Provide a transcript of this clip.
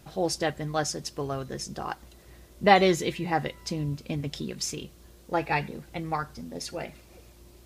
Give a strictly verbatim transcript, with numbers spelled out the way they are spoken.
whole step unless it's below this dot. That is if you have it tuned in the key of C, like I do, and marked in this way.